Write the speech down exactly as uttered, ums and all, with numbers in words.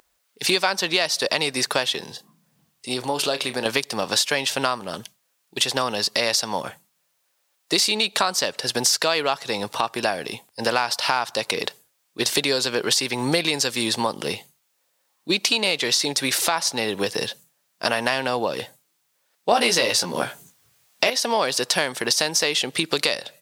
If you have answered yes to any of these questions, then you've most likely been a victim of a strange phenomenon, which is known as A S M R. This unique concept has been skyrocketing in popularity in the last half decade, with videos of it receiving millions of views monthly. We teenagers seem to be fascinated with it, and I now know why. What is A S M R? A S M R is the term for the sensation people get